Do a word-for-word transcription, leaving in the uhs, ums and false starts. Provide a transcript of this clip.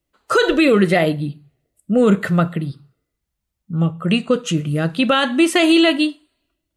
खुद भी उड़ जाएगी। मूर्ख मकड़ी। मकड़ी को चिड़िया की बात भी सही लगी।